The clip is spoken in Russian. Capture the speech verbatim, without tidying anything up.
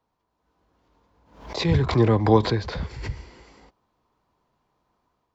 телик не работает